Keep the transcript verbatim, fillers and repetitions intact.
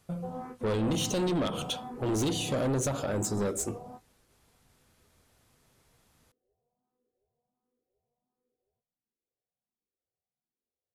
wollen nicht an die Macht, um sich für eine Sache einzusetzen.